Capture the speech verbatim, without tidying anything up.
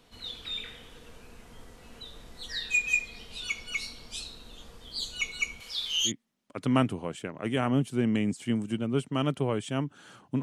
حتی من تو حاشیه‌ام. اگه همه اون چیزای مینستریم وجود نداشت، من تو حاشیه‌ام اون